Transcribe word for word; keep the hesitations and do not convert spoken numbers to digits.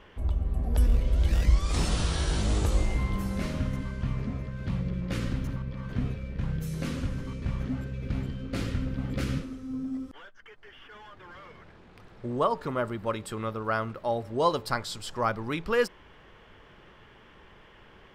Welcome everybody to another round of World of Tanks subscriber replays.